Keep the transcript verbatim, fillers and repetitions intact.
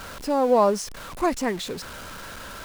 so I was quite anxious.